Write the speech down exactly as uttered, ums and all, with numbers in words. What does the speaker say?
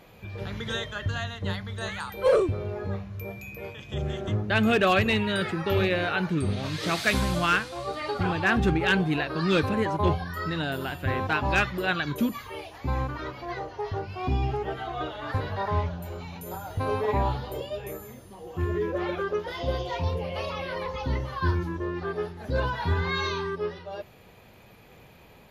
Anh Minh Lê cười tươi lên nhỉ, anh Minh Lê nhỉ. Đang hơi đói nên chúng tôi ăn thử món cháo canh Thanh Hóa. Nhưng mà đang chuẩn bị ăn thì lại có người phát hiện ra tôi, nên là lại phải tạm gác bữa ăn lại một chút.